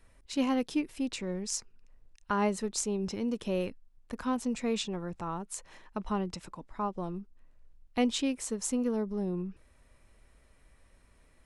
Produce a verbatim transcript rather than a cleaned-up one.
She had acute features, eyes which seemed to indicate the concentration of her thoughts upon a difficult problem, and cheeks of singular bloom.